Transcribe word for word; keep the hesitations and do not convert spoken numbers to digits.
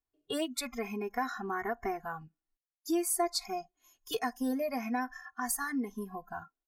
एकजुट रहने का हमारा पैगाम। ये सच है कि अकेले रहना आसान नहीं होगा,